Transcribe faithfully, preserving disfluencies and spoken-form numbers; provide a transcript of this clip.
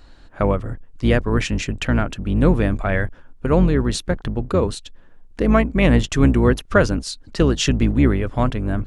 However, the apparition should turn out to be no vampire, but only a respectable ghost. They might manage to endure its presence till it should be weary of haunting them.